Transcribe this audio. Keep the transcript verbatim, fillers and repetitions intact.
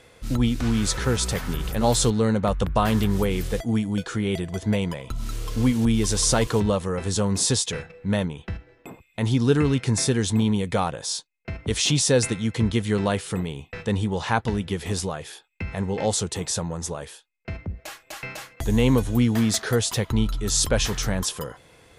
Ui Ui's curse technique, and also learn about the binding wave that Ui Ui created with Mei Mei. Ui Ui is a psycho lover of his own sister, Memi, and he literally considers Mimi a goddess. If she says that you can give your life for me, then he will happily give his life, and will also take someone's life. The name of Ui Ui's curse technique is Special Transfer.